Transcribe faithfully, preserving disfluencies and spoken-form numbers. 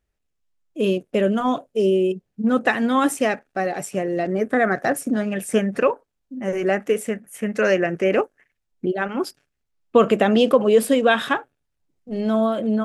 eh, pero no, eh, no, ta- no hacia, para, hacia la net para matar, sino en el centro, adelante, ce- centro delantero, digamos, porque también como yo soy baja, no, no